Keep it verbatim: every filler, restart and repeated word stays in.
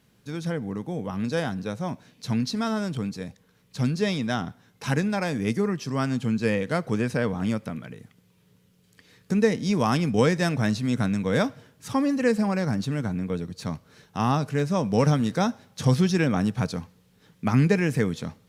잘 모르고 왕좌에 앉아서 정치만 하는 존재, 전쟁이나 다른 나라의 외교를 주로 하는 존재가 고대사의 왕이었단 말이에요. 근데 이 왕이 뭐에 대한 관심이 갖는 거예요? 서민들의 생활에 관심을 갖는 거죠. 그렇죠? 아, 그래서 뭘 합니까? 저수지를 많이 파죠. 망대를 세우죠.